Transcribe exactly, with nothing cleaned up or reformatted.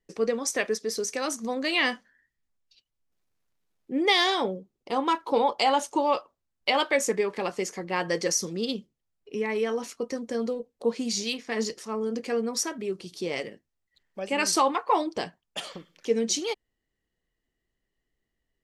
poder mostrar para as pessoas que elas vão ganhar. Não, é uma con... ela ficou, ela percebeu que ela fez cagada de assumir e aí ela ficou tentando corrigir, faz... falando que ela não sabia o que que era, Mas que era não... só uma conta, que não tinha